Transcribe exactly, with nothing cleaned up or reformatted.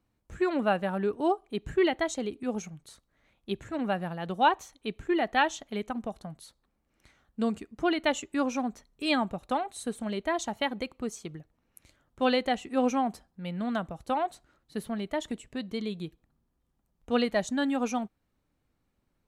Plus on va vers le haut et plus la tâche elle est urgente. Et plus on va vers la droite et plus la tâche elle est importante. Donc pour les tâches urgentes et importantes, ce sont les tâches à faire dès que possible. Pour les tâches urgentes mais non importantes, ce sont les tâches que tu peux déléguer. Pour les tâches non urgentes